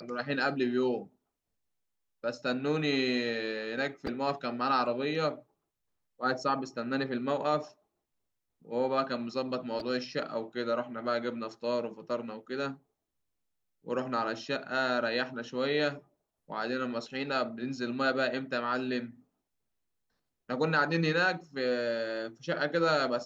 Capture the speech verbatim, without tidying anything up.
كانوا رايحين قبل بيوم، فاستنوني هناك في الموقف. كان معانا عربية، واحد صاحبي استناني في الموقف، وهو بقى كان مظبط موضوع الشقة وكده. رحنا بقى جبنا فطار وفطرنا وكده، ورحنا على الشقة ريحنا شوية، وبعدين لما صحينا بننزل المية بقى امتى يا معلم؟ احنا كنا قاعدين هناك في في شقة كده بس